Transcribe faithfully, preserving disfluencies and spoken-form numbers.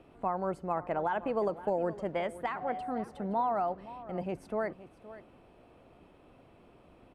Farmers Market. A lot of people look forward to this. That returns tomorrow in the historic